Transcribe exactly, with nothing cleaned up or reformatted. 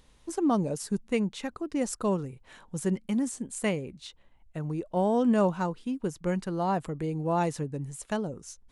Those among us who think Cecco d'Ascoli was an innocent sage, and we all know how he was burnt alive for being wiser than his fellows.